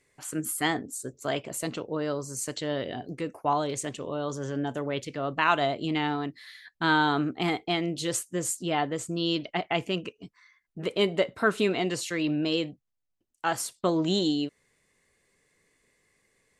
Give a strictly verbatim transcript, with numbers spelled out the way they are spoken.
some scents. It's like essential oils is such a, a good quality. Essential oils is another way to go about it, you know, and, um, and, and just this, yeah, this need, I, I think the, the perfume industry made us believe